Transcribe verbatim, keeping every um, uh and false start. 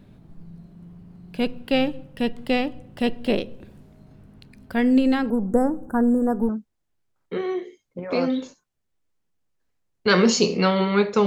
ಕೆಕ್ಕೆ ಕೆಕ್ಕೆ ಕೆಕ್ಕೆ ಕಣ್ಣಿನ ಗುಡ್ಡೆ ಕಣ್ಣಿನ ಗುಡ್ಡೆ. Eu Penso. Não, mas sim, não é tão